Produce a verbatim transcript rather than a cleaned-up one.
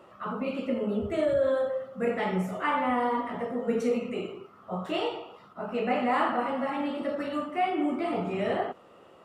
apabila kita meminta, bertanya soalan ataupun bercerita. Okey? Okey, baiklah, bahan-bahan yang kita perlukan mudah je.